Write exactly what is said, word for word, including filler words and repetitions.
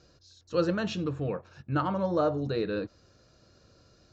So as I mentioned before, nominal level data